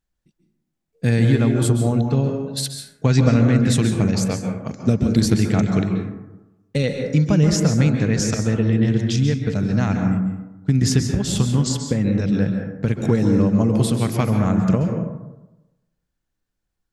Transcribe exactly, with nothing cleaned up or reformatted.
Eh, io la uso molto, quasi banalmente, solo in palestra, dal punto di vista dei calcoli. E in palestra a me interessa avere le energie per allenarmi. Quindi se posso non spenderle per quello, ma lo posso far fare a un altro,